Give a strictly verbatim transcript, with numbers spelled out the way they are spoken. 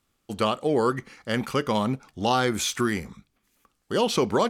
dot org and click on Live Stream. We also broadcast